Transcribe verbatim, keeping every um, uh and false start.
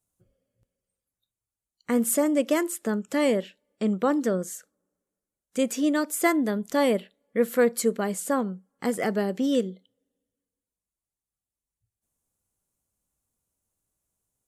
and send against them Tayr in bundles. Did he not send them Tayr, referred to by some as Ababil?